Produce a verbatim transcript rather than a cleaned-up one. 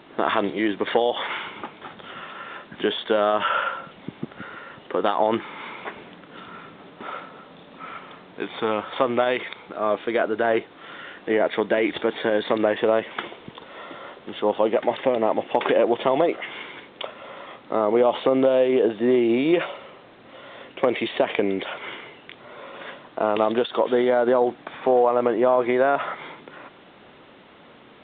that I hadn't used before. Just uh, put that on. It's uh, Sunday, I forget the day, the actual date, but uh, it's Sunday today. I'm sure if I get my phone out of my pocket it will tell me. Uh, we are Sunday the twenty-second, and I've just got the uh, the old four element Yagi there.